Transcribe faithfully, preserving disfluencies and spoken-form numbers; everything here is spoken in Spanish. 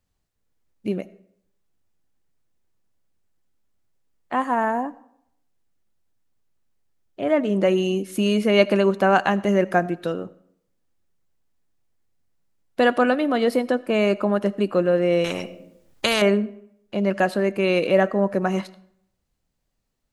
Dime. Ajá, era linda y sí se veía que le gustaba antes del cambio y todo. Pero por lo mismo, yo siento que, como te explico, lo de él, en el caso de que era como que más